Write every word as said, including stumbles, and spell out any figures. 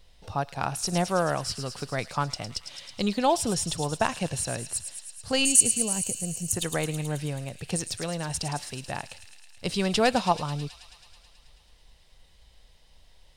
podcast and everywhere else you look for great content. And you can also listen to all the back episodes. Please, if you like it, then consider rating and reviewing it, because it's really nice to have feedback. If you enjoy the hotline, you